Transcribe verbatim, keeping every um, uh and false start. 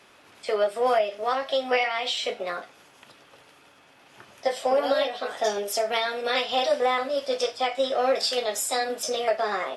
to avoid walking where I should not. The four microphones around my head allow me to detect the origin of sounds nearby.